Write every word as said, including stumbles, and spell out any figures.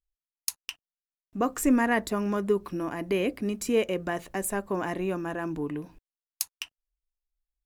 Boksi mar tong' modhukno adek nitie e bath asako ariyo marambulu.